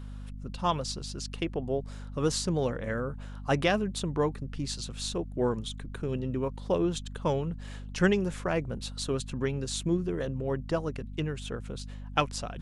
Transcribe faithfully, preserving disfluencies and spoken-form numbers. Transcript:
The Thomisus is capable of a similar error. I gathered some broken pieces of silkworm's cocoon into a closed cone, turning the fragments so as to bring the smoother and more delicate inner surface outside.